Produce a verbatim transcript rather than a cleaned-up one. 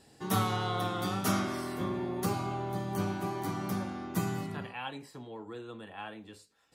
Just kind of adding some more rhythm and adding just